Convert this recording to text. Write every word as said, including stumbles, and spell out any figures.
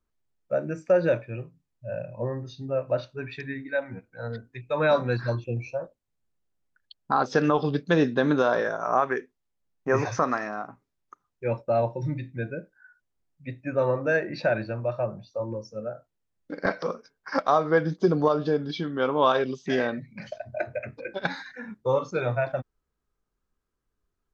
Ben de staj yapıyorum. Ee, onun dışında başka da bir şeyle ilgilenmiyorum. Yani diplomayı almaya çalışıyorum şu an. Ha senin okul bitmedi değil mi daha ya? Abi yazık sana ya. Yok, daha okulum bitmedi. Bittiği zaman da iş arayacağım. Bakalım işte ondan sonra. Abi ben hiç senin bulabileceğini düşünmüyorum ama hayırlısı yani. Doğru söylüyorum. Her